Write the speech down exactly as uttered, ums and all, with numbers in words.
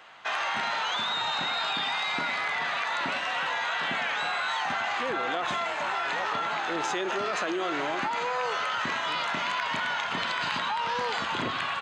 Qué golazo. El centro de Castañón, ¿no?